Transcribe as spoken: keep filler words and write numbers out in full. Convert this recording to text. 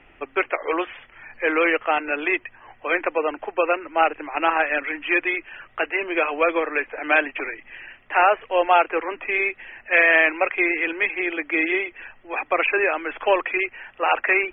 birta culus ee loo yaqaan lead oo inta badan ku badan maartay macnaha in rinjiyadii qadiimiga hawaaga hor la isticmaali jiray taas oo maartay runtii markii ilmihii la geeyay waxbarashadii ama iskoolkii la arkay